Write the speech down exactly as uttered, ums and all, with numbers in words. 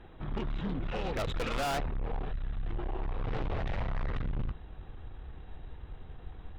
That's gonna die.